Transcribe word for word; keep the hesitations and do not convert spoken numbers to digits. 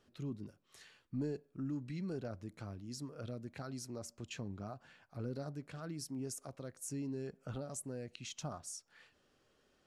trudne. My lubimy radykalizm, radykalizm nas pociąga, ale radykalizm jest atrakcyjny raz na jakiś czas.